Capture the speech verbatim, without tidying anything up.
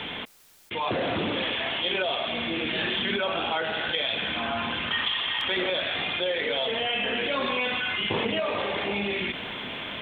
Get it up. Shoot it up as hard as you can. Big hit. There you go.